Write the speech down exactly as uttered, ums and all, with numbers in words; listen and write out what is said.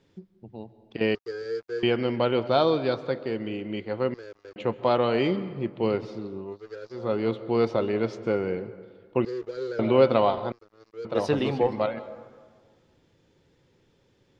Ujú. que quedé debiendo en varios lados, ya hasta que mi, mi jefe me, me echó paro ahí y pues gracias a Dios pude salir este de... Porque igual anduve trabajando, anduve Es el trabajando sí en limbo. varios...